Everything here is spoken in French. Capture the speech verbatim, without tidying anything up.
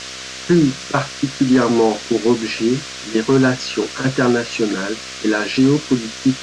plus particulièrement pour objet les relations internationales et la géopolitique.